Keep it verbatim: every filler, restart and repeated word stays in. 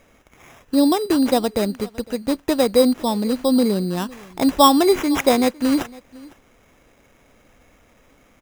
Human beings have attempted to predict the weather informally for millennia, and formally since then at least